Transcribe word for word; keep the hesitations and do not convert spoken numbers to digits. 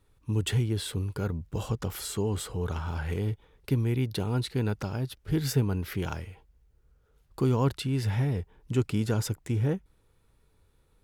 مجھے یہ سن کر بہت افسوس ہو رہا ہے کہ میری جانچ کے نتائج پھر سے منفی آئے۔ کوئی اور چیز ہے جو کی جا سکتی ہے؟